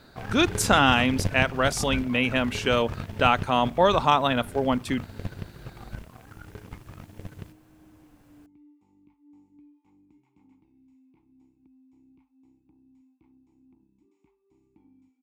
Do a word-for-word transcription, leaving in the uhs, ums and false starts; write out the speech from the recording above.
Good times at wrestling mayhem show dot com or the hotline at four one two.